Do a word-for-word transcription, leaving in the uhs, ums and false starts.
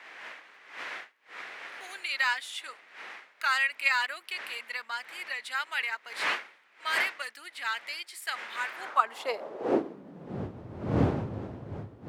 હું નિરાશ છું કારણ કે આરોગ્ય કેન્દ્રમાંથી રજા મળ્યા પછી મારે બધું જાતે જ સંભાળવું પડશે.